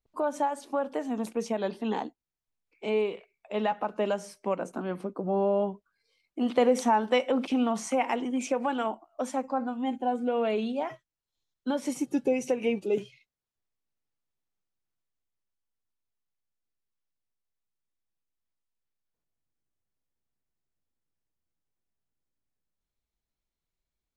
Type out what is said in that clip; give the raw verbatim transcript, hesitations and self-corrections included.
cosas fuertes, en especial al final. Eh, en la parte de las esporas también fue como interesante, aunque no sé, al inicio, bueno, o sea, cuando mientras lo veía, no sé si tú te viste el gameplay.